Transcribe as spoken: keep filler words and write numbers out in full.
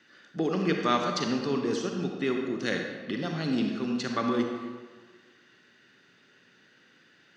Bộ Nông nghiệp và Phát triển Nông thôn đề xuất mục tiêu cụ thể đến năm hai nghìn không trăm ba mươi.